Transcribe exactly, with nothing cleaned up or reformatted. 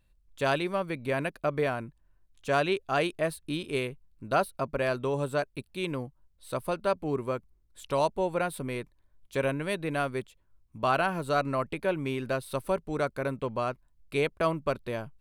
ਚਾਲ੍ਹੀਵਾਂ ਵਿਗਿਆਨਕ ਅਭਿਆਨ ਚਾਲ੍ਹੀ I S E ਏ ਦਸ ਅਪ੍ਰੈਲ ਦੋ ਹਜ਼ਾਰ ਇੱਕੀ ਨੂੰ ਸਫਲਤਾਪੂਰਵਕ ਸਟਾਪਓਵਰਾਂ ਸਮੇਤ ਚਰੱਨਵੇਂ ਦਿਨਾਂ ਵਿੱਚ ਬਾਰਾਂ ਹਜ਼ਾਰ ਨੌਟਿਕਲ ਮੀਲ ਦਾ ਸਫ਼ਰ ਪੂਰਾ ਕਰਨ ਤੋਂ ਬਾਅਦ ਕੇਪ ਟਾਊਨ ਪਰਤਿਆ।